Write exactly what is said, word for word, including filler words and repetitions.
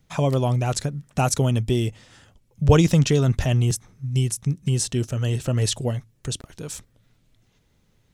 however long that's that's going to be. What do you think Jalen Penn needs needs needs to do from a from a scoring perspective?